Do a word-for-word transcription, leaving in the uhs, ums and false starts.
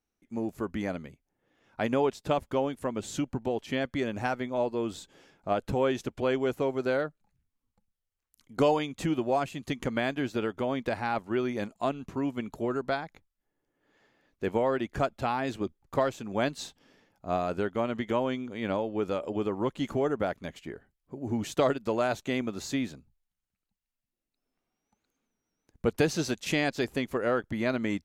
move for Bieniemy. I know it's tough going from a Super Bowl champion and having all those uh, toys to play with over there, going to the Washington Commanders that are going to have really an unproven quarterback. They've already cut ties with Carson Wentz. Uh, they're going to be going, you know, with a with a rookie quarterback next year who, who started the last game of the season. But this is a chance, I think, for Eric Bieniemy